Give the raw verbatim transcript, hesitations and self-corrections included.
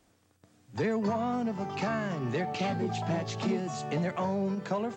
They're one of a kind, they're Cabbage Patch Kids in their own color.